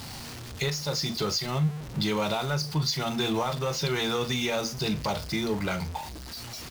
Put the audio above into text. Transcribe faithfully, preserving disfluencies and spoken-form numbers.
Esta situación llevará a la expulsión de Eduardo Acevedo Díaz del Partido Blanco.